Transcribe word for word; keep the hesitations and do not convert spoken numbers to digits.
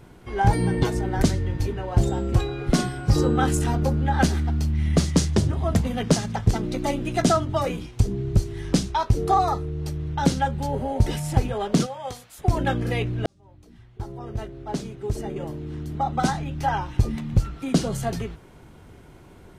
lahat ng kasalanan yung ginawa sa akin. Sumasabog na anak. Noon pinagtatakpan kita, hindi ka tomboy. Ako ang naguhugas sa'yo noong unang regla mo. Ako ang nagpaligo sa'yo. Babae ka dito sa dib.